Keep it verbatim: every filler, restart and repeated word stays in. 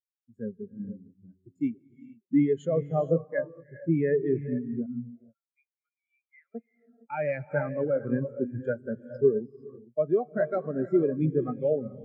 He says that Petit. The show tells us that Petit is the. I have found no evidence to suggest that's true, but they all crack up when they see what it means in Mongolian.